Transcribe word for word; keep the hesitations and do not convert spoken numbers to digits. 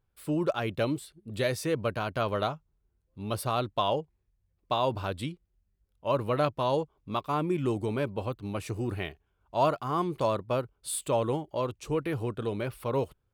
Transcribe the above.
Food items جیسے بٹاٹا وڑا، مسال پاو، پاو بھاجی اور وڑا پاو مقامی لوگوں میں بہت مشہور ہیں اور عام طور پر اسٹالوں اور چھوٹے ہوٹلوں میں فروخت۔